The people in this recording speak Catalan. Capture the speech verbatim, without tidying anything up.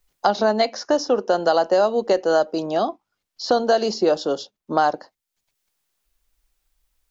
Els renecs que surten de la teva boqueta de pinyó són deliciosos, Marc.